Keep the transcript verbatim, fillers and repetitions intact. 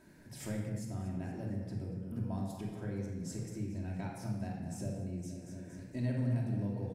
Frankenstein, that led into the, the monster craze in the sixties, and I got some of that in the seventies. And everyone had their local